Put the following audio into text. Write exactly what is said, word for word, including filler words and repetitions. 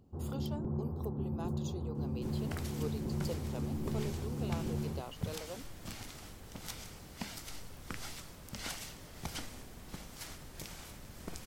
Frische, unproblematische junge Mädchen wurde die temperamentvolle, dunkelhaarige Darstellerin